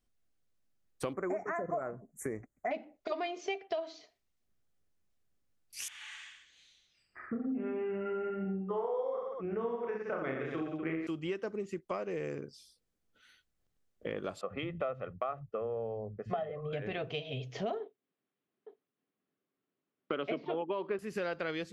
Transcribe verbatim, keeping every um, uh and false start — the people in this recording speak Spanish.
Son Eh, preguntas ah, co- cerradas. Sí. eh, ¿come insectos? Mm, no, no precisamente. Su, pri- su dieta principal es eh, las hojitas, el pasto, qué sé Madre yo, mía, eh, ¿pero qué es esto? Pero Eso- supongo que si se le atraviesa